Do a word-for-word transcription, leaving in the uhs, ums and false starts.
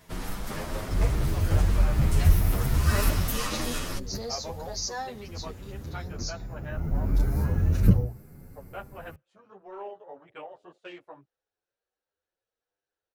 Принцессу красавицу и принца.